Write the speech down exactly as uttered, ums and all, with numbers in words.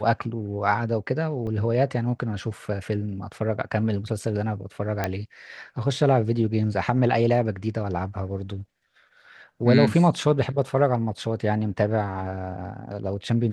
واكل وقعده وكده. والهوايات يعني ممكن اشوف فيلم، اتفرج، اكمل المسلسل اللي انا بتفرج عليه، اخش العب فيديو جيمز، احمل اي لعبه جديده والعبها برضو. ولو امم. في ماتشات بحب اتفرج على الماتشات، يعني متابع. آه، لو تشامبيون